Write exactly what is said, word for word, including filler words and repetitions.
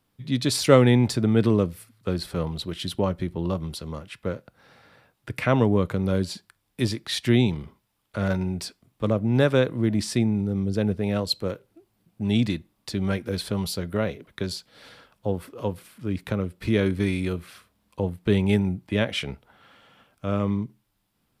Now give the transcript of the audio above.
You're just thrown into the middle of those films, which is why people love them so much. But the camera work on those is extreme, and but I've never really seen them as anything else but needed to make those films so great because of of the kind of P O V of of being in the action. Um,